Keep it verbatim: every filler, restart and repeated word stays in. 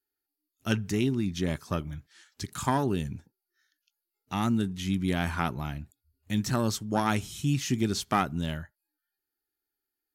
a daily Jack Klugman to call in on the G B I hotline and tell us why he should get a spot in there